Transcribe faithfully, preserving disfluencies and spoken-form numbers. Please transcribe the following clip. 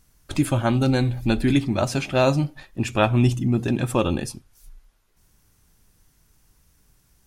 Auch die vorhandenen natürlichen Wasserstraßen entsprachen nicht immer den Erfordernissen.